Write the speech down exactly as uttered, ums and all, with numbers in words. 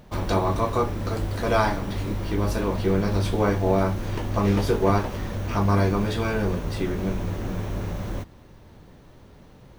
แต่ว่าก็ก็ก็ได้ครับคิดว่าสะดวกคิดว่าน่าจะช่วยเพราะว่าตอนนี้รู้สึกว่าทำอะไรก็ไม่ช่วยเลยเหมือนชีวิตมัน